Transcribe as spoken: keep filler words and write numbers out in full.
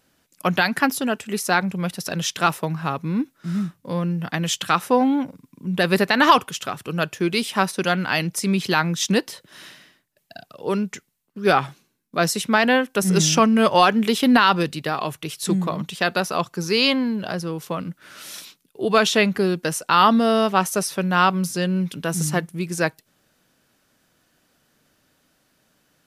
Und dann kannst du natürlich sagen, du möchtest eine Straffung haben. Mhm. Und eine Straffung, da wird ja deine Haut gestrafft. Und natürlich hast du dann einen ziemlich langen Schnitt. Und ja, weiß ich meine, das mhm. ist schon eine ordentliche Narbe, die da auf dich zukommt. Mhm. Ich habe das auch gesehen, also von Oberschenkel bis Arme, was das für Narben sind. Und das mhm. ist halt, wie gesagt,